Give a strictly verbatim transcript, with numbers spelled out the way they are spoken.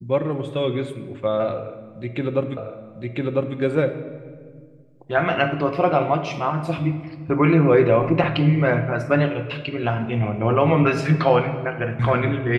بره مستوى جسمه، فدي كده ضربة دي كده ضربة جزاء. يا عم انا كنت بتفرج على الماتش مع واحد صاحبي، فبيقول لي هو ايه ده، هو في تحكيم في اسبانيا غير التحكيم اللي عندنا، ولا ولا هم منزلين قوانين غير القوانين اللي